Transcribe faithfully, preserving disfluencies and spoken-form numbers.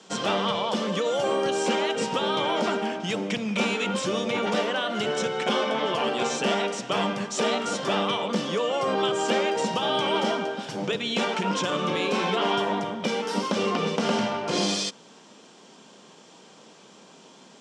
Bomb, you're a sex bomb. You can give it to me when I need to come along. You're sex bomb, sex bomb. You're my sex bomb. Baby, you can turn me on.